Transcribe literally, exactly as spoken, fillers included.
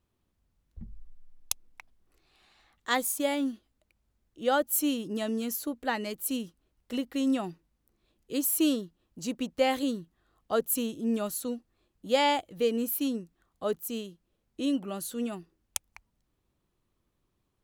Asian yoti nyami sou planète krikri nyo isi jupiteri oti nyosu ye venisi oti inglonsu nyo.